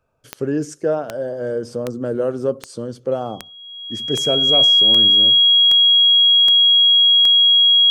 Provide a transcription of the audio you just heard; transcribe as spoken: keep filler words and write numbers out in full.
Fresca é, são as melhores opções para especializações, né?